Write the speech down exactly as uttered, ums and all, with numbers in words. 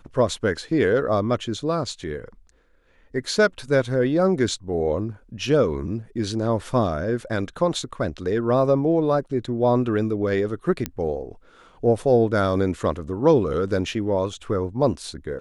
Prospects here are much as last year, except that her youngest born, Joan, is now five and consequently rather more likely to wander in the way of a cricket ball or fall down in front of the roller than she was twelve months ago.